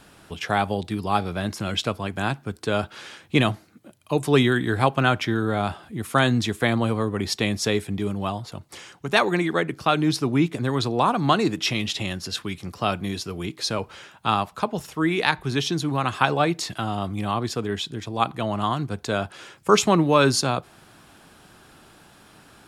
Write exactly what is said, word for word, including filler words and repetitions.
We'll travel, do live events and other stuff like that. But, uh, you know, hopefully you're you're helping out your uh, your friends, your family. Hope everybody's staying safe and doing well. So with that, we're going to get right to Cloud News of the Week. And there was a lot of money that changed hands this week in Cloud News of the Week. So uh, a couple, three acquisitions we want to highlight. Um, you know, obviously there's there's a lot going on. But uh, first one was... Uh,